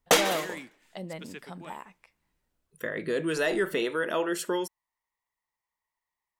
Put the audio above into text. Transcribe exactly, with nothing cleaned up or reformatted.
go and then come way. back. Very good. Was that your favorite Elder Scrolls?